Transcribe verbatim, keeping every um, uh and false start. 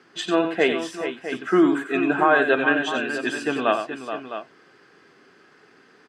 case, the proof in higher dimensions is similar.